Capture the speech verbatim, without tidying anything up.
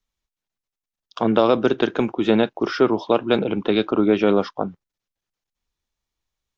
Андагы бер төркем күзәнәк күрше рухлар белән элемтәгә керүгә җайлашкан.